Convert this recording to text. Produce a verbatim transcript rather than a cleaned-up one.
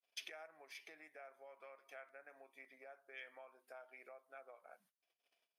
هیچگر مشکلی در وادار کردن مدیریت به اعمال تغییرات ندارد.